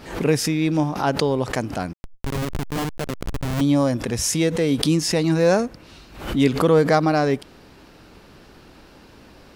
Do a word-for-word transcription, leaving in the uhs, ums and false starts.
recibimos a todos los cantantes. Niños entre siete y quince años de edad y el coro de cámara de